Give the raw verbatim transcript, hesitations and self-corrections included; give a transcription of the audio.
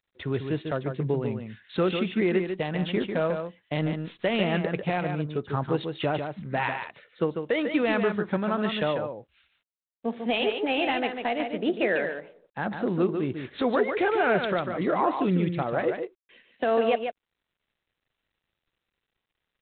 to assist targets of bullying. So she created Stand and Cheer Co. and Stand Academy to accomplish just that. So thank you, Amber, for coming on the show. Well, thanks, Nate. I'm excited to be here. Absolutely. So where are you coming at us from? You're also in Utah, right? So, yep.